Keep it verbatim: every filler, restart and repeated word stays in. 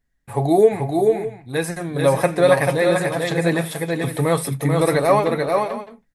هجوم هجوم لازم، لو لازم خدت بالك لو هتلاقي خدت بالك لازم هتلاقي قفشه كده لازم يلف قفشه كده يلف ثلاثمية وستين درجه ثلاثمية وستين الاول. درجه الاول.